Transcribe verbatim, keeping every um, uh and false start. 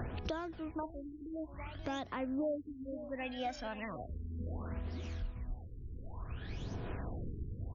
Dance was my idea, but I really think it's a good idea, so now.